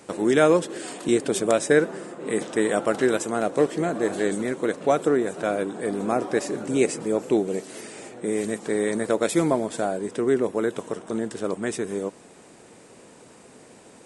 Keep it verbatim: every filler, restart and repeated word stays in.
jubilados, y esto se va a hacer este, a partir de la semana próxima, desde el miércoles cuatro y hasta el, el martes diez de octubre. En, este, en esta ocasión vamos a distribuir los boletos correspondientes a los meses de octubre.